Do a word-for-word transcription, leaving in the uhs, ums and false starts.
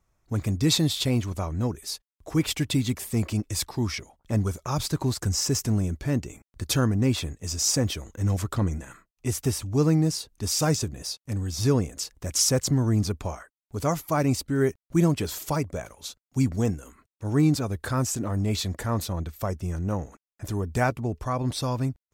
When conditions change without notice, quick strategic thinking is crucial. And with obstacles consistently impending, determination is essential in overcoming them. It's this willingness, decisiveness, and resilience that sets Marines apart. With our fighting spirit, we don't just fight battles, we win them. Marines are the constant our nation counts on to fight the unknown. And through adaptable problem solving,